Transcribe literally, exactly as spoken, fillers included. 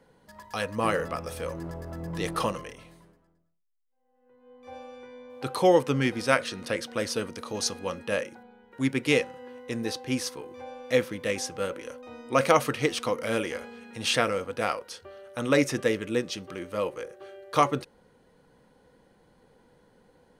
I admire about the film: the economy. The core of the movie's action takes place over the course of one day. We begin in this peaceful, everyday suburbia, like Alfred Hitchcock earlier in Shadow of a Doubt, and later David Lynch in Blue Velvet. Carpenter